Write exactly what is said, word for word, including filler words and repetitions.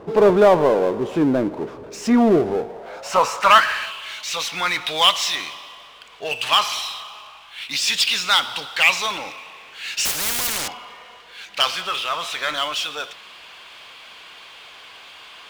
Управлявала, господин Ненков, силово. С страх, с манипулации от вас. И всички знаят, доказано, снимано. Тази държава сега нямаше да е.